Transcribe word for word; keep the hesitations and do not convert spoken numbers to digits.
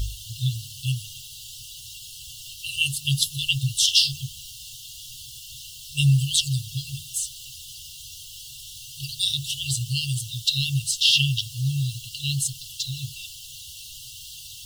It's, it's funny, but it's true. I mean, those are the moments. Like, how crazy that is, how time has changed. I really like the concept of time.